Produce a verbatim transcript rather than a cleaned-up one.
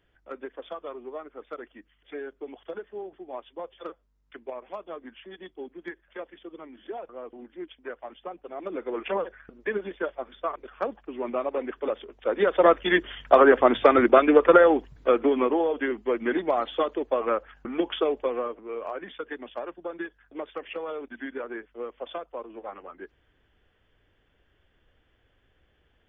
د فساد ارزوګان سره کې چې په مختلفو محاسبات سره چې بارها دا ویل شوی دی په حدود اتیا فیصد نه زیات وجود د افغانستان په نامه لګول شوی د دې چې افغانستان د خلک په ژوندانه باندې خپل اقتصادي اثرات کړي هغه د افغانستان د باندې وتلی او ډونرو او د ملي مؤسساتو په لوکس او په عالی سطحي مصارف باندې مصرف شوی او د دوی د فساد په ارزوګان باندې